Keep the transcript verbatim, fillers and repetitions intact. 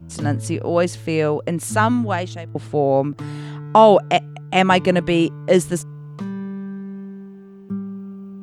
You always feel in some way, shape or form, oh, a- am I going to be, is this